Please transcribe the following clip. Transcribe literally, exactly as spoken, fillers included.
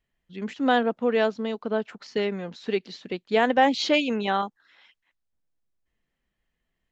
Duymuştum. Ben rapor yazmayı o kadar çok sevmiyorum. Sürekli sürekli. Yani ben şeyim ya.